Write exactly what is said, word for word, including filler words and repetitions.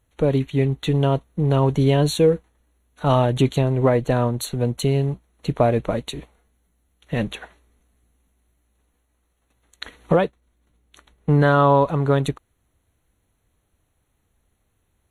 but if you do not know the answer, uh, you can write down seventeen divided by two. Enter. All right, now I'm going to